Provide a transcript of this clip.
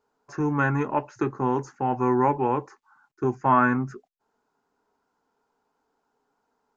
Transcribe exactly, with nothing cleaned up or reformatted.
too many obstacles for the robot to find.